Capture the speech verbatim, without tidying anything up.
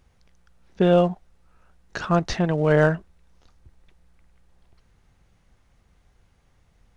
fill, content aware.